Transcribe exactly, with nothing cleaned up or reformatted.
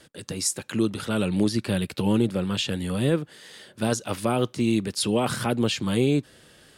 את ההסתכלות בכלל על מוזיקה אלקטרונית ועל מה שאני אוהב, ואז עברתי בצורה חד משמעית,